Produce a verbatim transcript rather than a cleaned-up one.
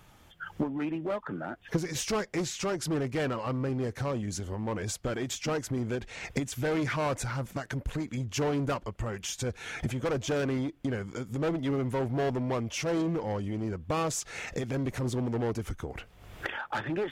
would really welcome that. Because it, stri- it strikes me, and again, I'm mainly a car user if I'm honest, but it strikes me that it's very hard to have that completely joined up approach to, if you've got a journey, you know, the, the moment you involve more than one train or you need a bus, it then becomes all the more difficult. I think it's